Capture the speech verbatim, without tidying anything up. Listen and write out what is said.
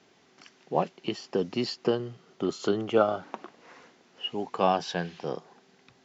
what is the distance to Senja Soka Centre